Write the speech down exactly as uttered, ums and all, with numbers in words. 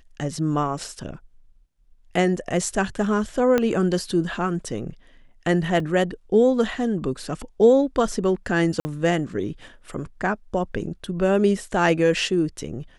as master. And as Tartarin thoroughly understood hunting, and had read all the handbooks of all possible kinds of venery, from cap popping to Burmese tiger shooting,